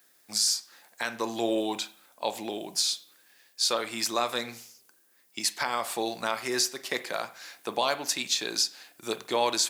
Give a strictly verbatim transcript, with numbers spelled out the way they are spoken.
and the Lord of Lords. So he's loving, he's powerful. Now here's the kicker. The Bible teaches that God is